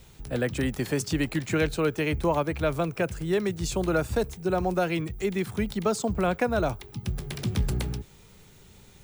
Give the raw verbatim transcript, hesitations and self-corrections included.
L'actualité festive et culturelle sur le territoire avec la vingt-quatrième édition de la fête de la mandarine et des fruits qui bat son plein à Canala.